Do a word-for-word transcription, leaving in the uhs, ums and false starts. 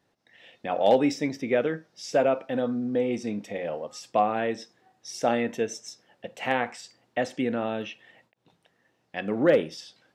Now all these things together set up an amazing tale of spies, scientists, attacks, espionage, and the race